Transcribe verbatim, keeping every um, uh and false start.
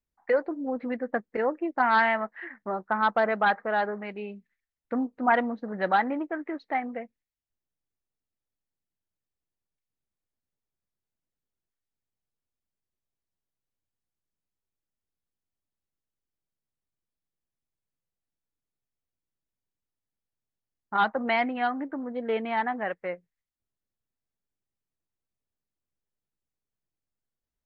हो तुम पूछ भी तो सकते हो कि कहाँ है, वह- कहाँ पर है, बात करा दो मेरी। तुम तुम्हारे मुंह से तो जबान नहीं निकलती उस टाइम पे। हाँ तो मैं नहीं आऊंगी, तुम मुझे लेने आना घर पे।